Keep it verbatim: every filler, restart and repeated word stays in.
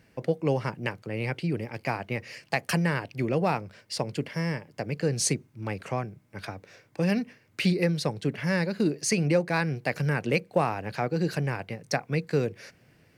พวกโลหะหนักอะไรนะครับที่อยู่ในอากาศเนี่ยแต่ขนาดอยู่ระหว่าง สองจุดห้า แต่ไม่เกินสิบไมครอนนะครับเพราะฉะนั้น พี เอ็ม สองจุดห้า ก็คือสิ่งเดียวกันแต่ขนาดเล็กกว่านะครับก็คือขนาดเนี่ยจะไม่เกิน